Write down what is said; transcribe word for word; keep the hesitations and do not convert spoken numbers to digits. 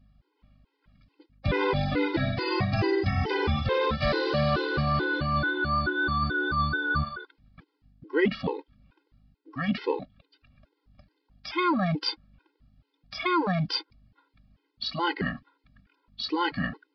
Grateful, grateful. Talent, talent. Slacker, slacker.